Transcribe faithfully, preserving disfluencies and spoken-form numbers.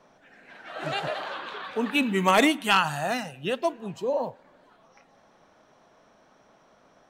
उनकी बीमारी क्या है ये तो पूछो।